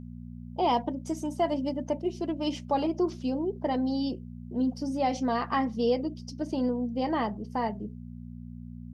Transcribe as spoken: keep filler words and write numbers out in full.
É, pra ser sincera, às vezes eu até prefiro ver spoiler do filme pra me, me entusiasmar a ver do que, tipo assim, não ver nada, sabe?